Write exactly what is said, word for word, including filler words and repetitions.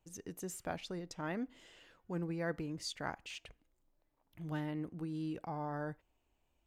It's especially a time when we are being stretched, when we are